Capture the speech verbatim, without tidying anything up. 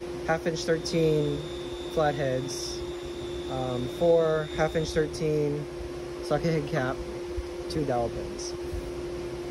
half inch thirteen flatheads, um, four half inch thirteen socket head cap, two dowel pins.